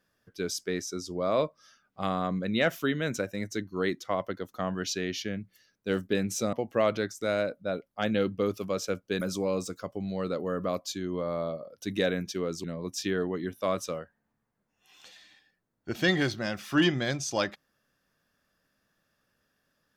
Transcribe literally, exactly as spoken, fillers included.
space as well. Um, and yeah, free mints, I think it's a great topic of conversation. There have been some projects that that I know both of us have been, as well as a couple more that we're about to uh, to get into. As you know, let's hear what your thoughts are. The thing is, man, free mints, like